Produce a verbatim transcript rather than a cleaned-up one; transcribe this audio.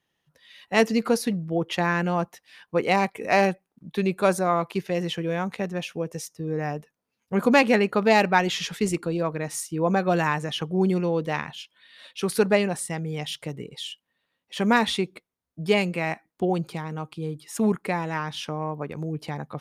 Eltűnik az, hogy bocsánat, vagy elk eltűnik az a kifejezés, hogy olyan kedves volt ez tőled. Amikor megjelenik a verbális és a fizikai agresszió, a megalázás, a gúnyolódás, sokszor bejön a személyeskedés. És a másik gyenge pontjának egy szurkálása, vagy a múltjának a